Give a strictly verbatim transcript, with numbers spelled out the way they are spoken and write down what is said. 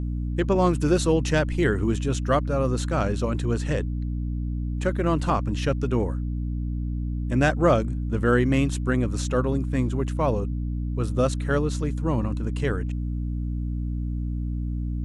It belongs to this old chap here who has just dropped out of the skies onto his head. Chuck it on top and shut the door." And that rug, the very mainspring of the startling things which followed, was thus carelessly thrown onto the carriage.